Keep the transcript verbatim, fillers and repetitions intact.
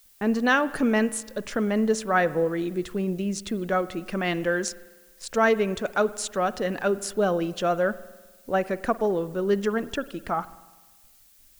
And now commenced a tremendous rivalry between these two doughty commanders, striving to outstrut and outswell each other, like a couple of belligerent turkey-cocks.